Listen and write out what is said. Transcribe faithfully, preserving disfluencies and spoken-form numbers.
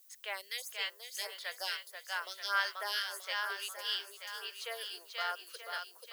ꯁ꯭ꯀꯦꯅꯔꯁꯤꯡ ꯅꯠꯇ꯭ꯔꯒ ꯃꯉꯥꯜꯗ security feature ꯎꯕ ꯈꯨꯠꯅ